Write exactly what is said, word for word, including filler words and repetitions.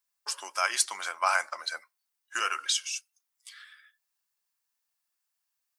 perustuu tämä istumisen vähentämisen hyödyllisyys.